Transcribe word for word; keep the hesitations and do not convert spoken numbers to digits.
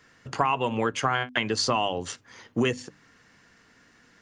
problem we're trying to solve with